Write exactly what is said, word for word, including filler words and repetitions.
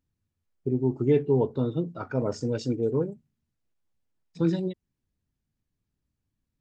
그리고 그게 또 어떤 선, 아까 말씀하신 대로 선생님